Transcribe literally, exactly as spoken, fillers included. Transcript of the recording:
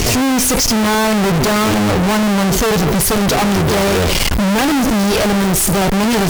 three sixty-nine were down one and one third of a percent on the day. None of the elements that many of the